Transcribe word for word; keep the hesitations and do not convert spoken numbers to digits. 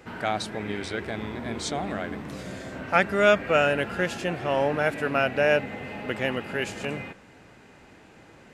Gospel music and, and songwriting. I grew up uh, in a Christian home after my dad became a Christian.